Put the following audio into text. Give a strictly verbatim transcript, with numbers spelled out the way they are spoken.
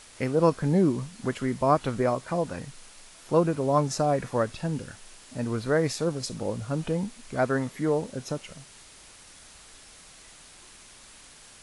A little canoe, which we bought of the alcalde, floated alongside for a tender, and was very serviceable in hunting, gathering fuel, et cetera.